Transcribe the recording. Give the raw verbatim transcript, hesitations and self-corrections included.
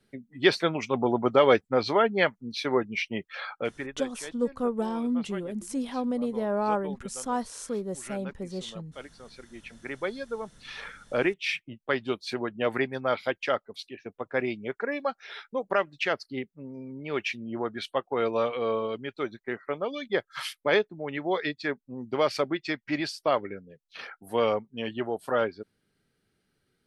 Если нужно было бы давать название сегодняшней передачи, just look around you and see how many there are in precisely the same position. Александром Сергеевичем Грибоедовым. Речь пойдет сегодня о временах очаковских и покорения Крыма. Ну, правда, Чацкий не очень его беспокоила методика и хронология, поэтому у него эти два события переставлены в его фразе.